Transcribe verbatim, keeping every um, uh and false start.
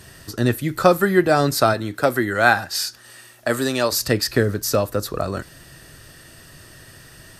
And if you cover your downside and you cover your ass, everything else takes care of itself. That's what I learned.